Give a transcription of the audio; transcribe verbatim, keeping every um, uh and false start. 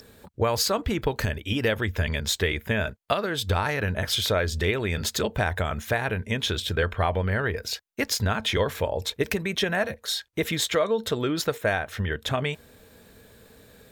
While some people can eat everything and stay thin, others diet and exercise daily and still pack on fat and inches to their problem areas. It's not your fault. It can be genetics. If you struggle to lose the fat from your tummy,